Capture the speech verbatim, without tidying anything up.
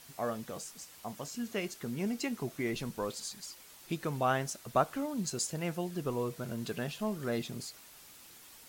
around causes and facilitates community and co-creation processes. He combines a background in sustainable development and international relations